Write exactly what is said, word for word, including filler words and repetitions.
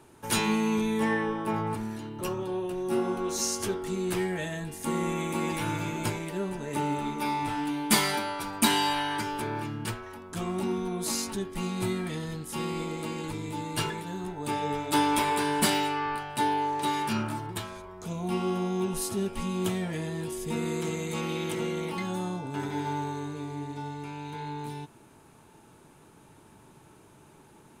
Pier, ghosts appear and fade away. Ghosts appear and fade away. Ghosts appear and fade away.